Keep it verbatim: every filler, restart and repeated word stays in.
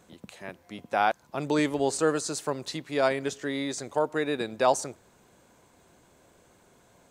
You can't beat that. Unbelievable services from T P I Industries Incorporated in Delson,